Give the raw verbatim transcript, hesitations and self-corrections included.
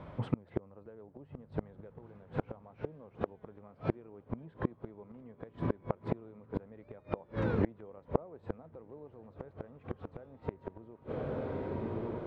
В смысле, он раздавил гусеницами изготовленную в США машину, чтобы продемонстрировать низкое, по его мнению, качество импортируемых из Америки авто. Видео расправы сенатор выложил на своей страничке в социальных сетях, вызвав